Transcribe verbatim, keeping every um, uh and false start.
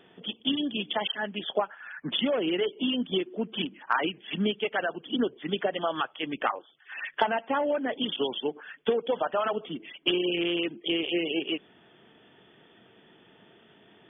kuti ingi ichashandiswa ndiyo here ingi yekuti haidzimike kana kuti inodzimika nemachemicals. Kana taona izvozvo tobva taona kuti eh, eh, eh, eh,